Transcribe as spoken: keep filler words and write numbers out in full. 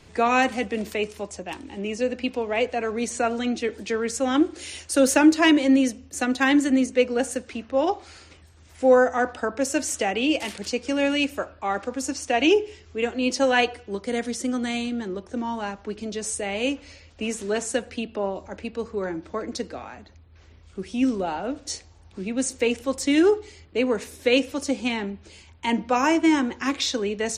God had been faithful to them. And these are the people, right, that are resettling Jer- Jerusalem. So sometime in these, sometimes in these big lists of people, for our purpose of study, and particularly for our purpose of study, we don't need to like look at every single name and look them all up. We can just say these lists of people are people who are important to God, who he loved, who he was faithful to. They were faithful to him. And by them, actually, this